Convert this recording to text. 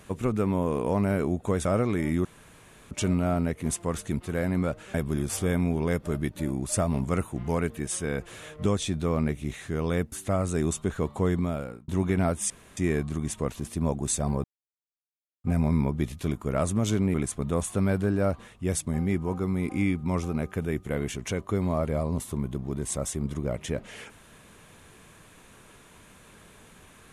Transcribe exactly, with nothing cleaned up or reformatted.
opravdamo one u koje stvarali juče na nekim sportskim terenima. Najbolji u svemu, lepo je biti u samom vrhu, boriti se, doći do nekih lep staza i uspeha o kojima druge nacije, drugi sportisti mogu samo. Nemojmo biti toliko razmaženi, bili smo dosta medalja, jesmo i mi, boga mi, i možda nekada i previše očekujemo, a realnost ume da bude sasvim drugačija.